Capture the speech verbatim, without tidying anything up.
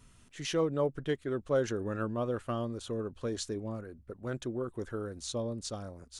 She showed no particular pleasure when her mother found the sort of place they wanted, but went to work with her in sullen silence.